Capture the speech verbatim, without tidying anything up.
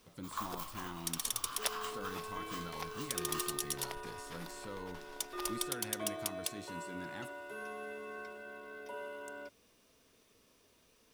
in small towns started talking about, like, we gotta do something about this. Like, so we started having the conversations, and then after